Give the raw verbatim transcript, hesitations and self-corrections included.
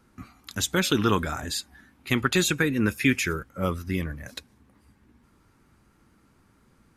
especially little guys, can participate in the future of the Internet.